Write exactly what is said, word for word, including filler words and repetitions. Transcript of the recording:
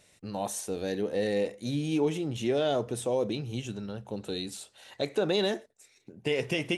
Nossa, velho. É... E hoje em dia o pessoal é bem rígido, né? Quanto a isso. É que também, né? Tem, tem, tem